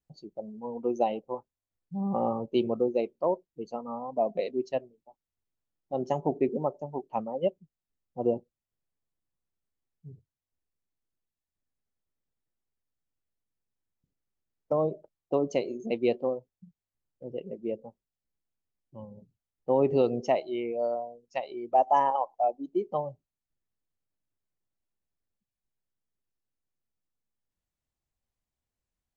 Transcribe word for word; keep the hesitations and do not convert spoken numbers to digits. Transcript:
chỉ cần mua một đôi giày thôi. Ờ, tìm một đôi giày tốt để cho nó bảo vệ đôi chân mình thôi. Còn trang phục thì cứ mặc trang phục thoải mái nhất là được. Ừ. tôi tôi chạy giày Việt thôi, tôi chạy giày Việt thôi. Ừ. Tôi thường chạy ờ, chạy Bata hoặc là Vitis thôi.